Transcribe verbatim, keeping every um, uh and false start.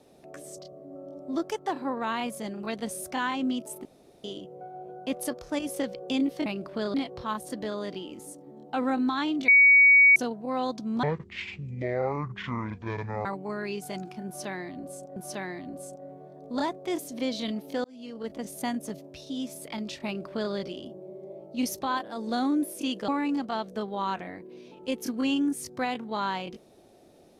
Next, look at the horizon where the sky meets the sea. It's a place of infinite possibilities, a reminder of a world much larger than our worries and concerns. concerns. Let this vision fill you with a sense of peace and tranquility. You spot a lone seagull soaring above the water, its wings spread wide,